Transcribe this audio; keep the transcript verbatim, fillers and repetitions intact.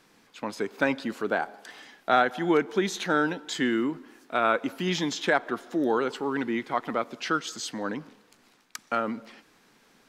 Just want to say thank you for that. Uh, if you would, please turn to uh, Ephesians chapter four. That's where we're going to be talking about the church this morning. Um,